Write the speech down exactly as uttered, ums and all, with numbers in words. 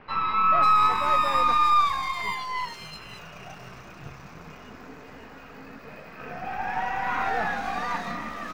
Bye-bye na.